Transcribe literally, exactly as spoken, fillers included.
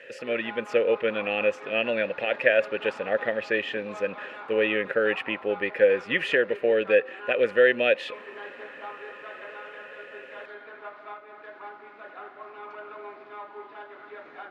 Simone, you've been so open and honest, not only on the podcast, but just in our conversations and the way you encourage people, because you've shared before that that was very much